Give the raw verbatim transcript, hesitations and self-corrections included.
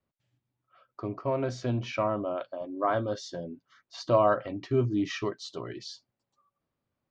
Konkona Sen Sharma and Raima Sen star in two of these short stories.